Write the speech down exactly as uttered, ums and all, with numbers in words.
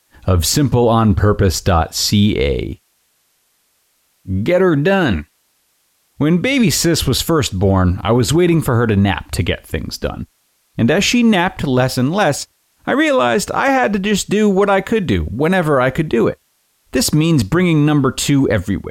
of simple on purpose dot c a. Get her done. When baby Sis was first born, I was waiting for her to nap to get things done. And as she napped less and less, I realized I had to just do what I could do, whenever I could do it. This means bringing number two everywhere.